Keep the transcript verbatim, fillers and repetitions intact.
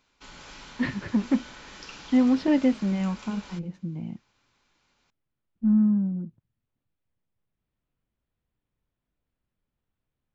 え、面白いですね。わかんないですね。うん。